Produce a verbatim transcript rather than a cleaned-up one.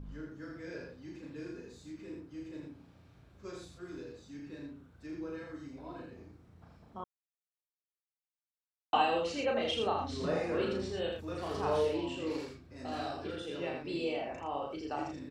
you're, you're good. You can do this. You can, you can push through this. You can do whatever you want to do. 我是一个美术老师，我一直是从小学艺术呃艺术学院毕业，然后一直到。